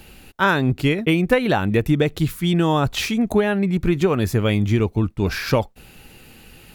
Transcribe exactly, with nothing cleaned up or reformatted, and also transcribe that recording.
Anche e in Thailandia ti becchi fino a cinque anni di prigione se vai in giro col tuo shock.